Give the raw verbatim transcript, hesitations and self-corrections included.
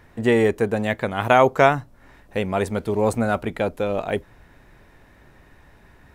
kde je teda nejaká nahrávka. Hej, mali sme tu rôzne napríklad aj